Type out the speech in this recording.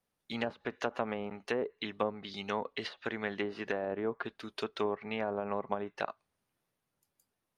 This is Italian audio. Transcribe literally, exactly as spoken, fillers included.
Inaspettatamente, il bambino esprime il desiderio che tutto torni alla normalità.